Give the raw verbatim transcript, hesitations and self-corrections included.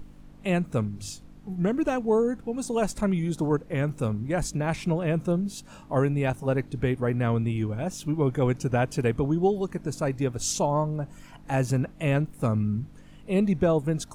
Anthems. Remember that word? When was the last time you used the word anthem? Yes, national anthems are in the athletic debate right now in the U S. We won't go into that today, but we will look at this idea of a song as an anthem. Andy Bell, Vince